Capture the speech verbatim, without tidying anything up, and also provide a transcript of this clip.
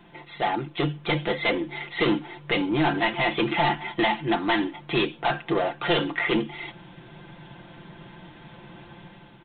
สามจุดเจ็ดเปอร์เซ็นต์ ซึ่งเป็นย้อนราคาสินค้าและน้ำมันที่ปรับตัวเพิ่มขึ้น